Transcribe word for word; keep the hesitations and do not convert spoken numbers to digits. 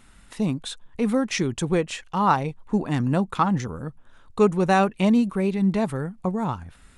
thinks, a virtue to which I, who am no conjurer, could without any great endeavour arrive.